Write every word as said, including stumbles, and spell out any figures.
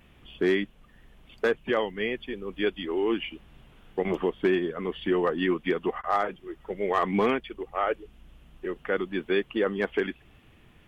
feito, especialmente no dia de hoje, como você anunciou aí o dia do rádio, e como um amante do rádio, eu quero dizer que a minha felicidade